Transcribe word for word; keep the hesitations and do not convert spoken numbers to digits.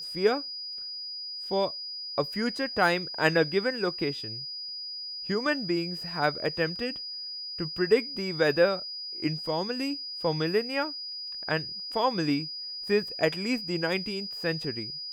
sphere for a future time and a given location. Human beings have attempted to predict the weather informally for millennia and formally since at least the nineteenth century.